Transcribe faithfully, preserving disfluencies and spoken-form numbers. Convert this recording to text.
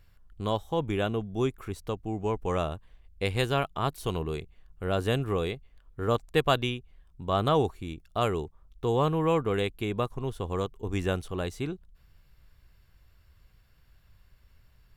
নশ বিৰানব্বৈ খ্ৰীষ্টপূৰ্বৰ পৰা এক হাজাৰ আঠ চনলৈ ৰাজেন্দ্ৰই ৰত্তেপাদি, বানাৱসী আৰু তোৱানুৰৰ দৰে কেইবাখনো চহৰত অভিযান চলাইছিল।